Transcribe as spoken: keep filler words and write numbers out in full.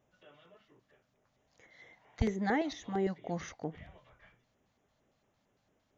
ты знаешь мою кошку